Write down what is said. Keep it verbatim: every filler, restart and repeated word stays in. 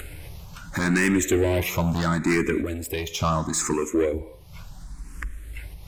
Her name is derived from the idea that Wednesday's child is full of woe.